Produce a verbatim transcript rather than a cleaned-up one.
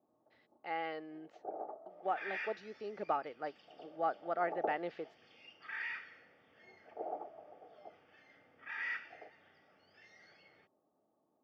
And what like what do you think about it? Like what what are the benefits?